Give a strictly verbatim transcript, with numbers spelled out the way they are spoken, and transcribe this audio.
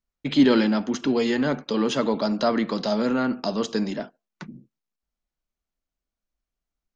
Bi kirolen apustu gehienak Tolosako Kantabriko tabernan adosten dira.